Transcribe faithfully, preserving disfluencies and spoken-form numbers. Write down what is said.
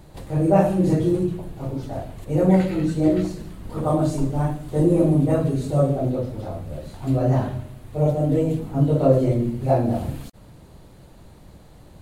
que arribar fins aquí ha costat. Érem molt conscients que com a ciutat teníem un deute històric amb tots vosaltres, amb la llar, però també amb tota la gent gran d'abans.